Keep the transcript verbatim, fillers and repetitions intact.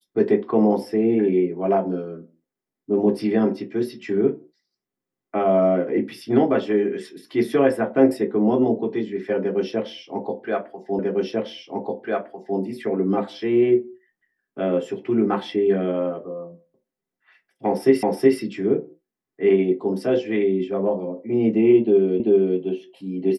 peut-être commencer et voilà, me, me motiver un petit peu si tu veux. Euh, et puis sinon, bah, je, ce qui est sûr et certain, c'est que moi, de mon côté, je vais faire des recherches encore plus approfondies, des recherches encore plus approfondies sur le marché, euh, surtout le marché euh, français, français, si tu veux. Et comme ça, je vais, je vais avoir une idée de, de, de ce qui, de